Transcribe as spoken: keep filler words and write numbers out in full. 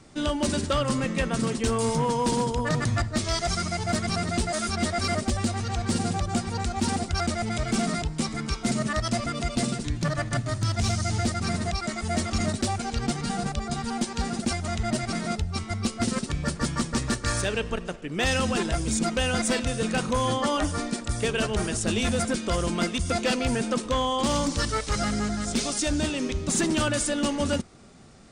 El lomo del toro me queda no yo. Se abre puertas primero, vuela mi sombrero al salir del cajón. Qué bravo me ha salido este toro maldito que a mí me tocó. Sigo siendo el invicto, señores, el lomo del